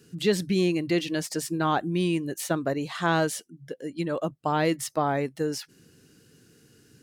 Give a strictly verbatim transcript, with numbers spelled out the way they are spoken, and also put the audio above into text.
just being Indigenous does not mean that somebody has, you know, abides by those